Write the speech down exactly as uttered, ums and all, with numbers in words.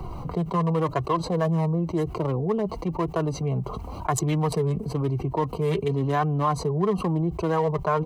Decreto número catorce del año dos mil diez que regula este tipo de establecimientos. Asimismo, se, se verificó que el E L E A no asegura un suministro de agua potable